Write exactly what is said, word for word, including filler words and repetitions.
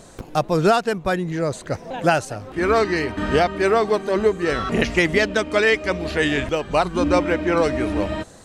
A pod latem pani Giżowska. Klasa. Pierogi. Ja pierogo to lubię. Jeszcze w jedną kolejkę muszę jeść. Bardzo dobre pierogi są.